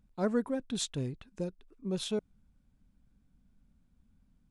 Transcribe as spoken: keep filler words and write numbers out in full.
I regret to state that Monsieur